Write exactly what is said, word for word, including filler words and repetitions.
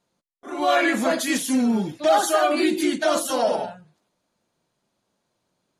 Ruoli facisu, toso miti toso.